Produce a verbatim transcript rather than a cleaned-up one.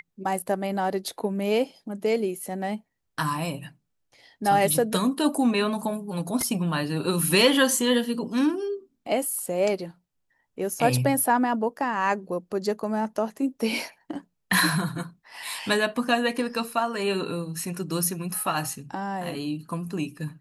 Mas também na hora de comer, uma delícia, né? Ah, é. Não, Só que de essa do- tanto eu comer, eu não, como- não consigo mais. Eu, eu vejo assim, eu já fico. Hum, é sério. Eu só de é. pensar, minha boca água. Podia comer uma torta inteira. Mas é por causa daquilo que eu falei. Eu, eu sinto doce muito fácil. Ah, é. Aí complica.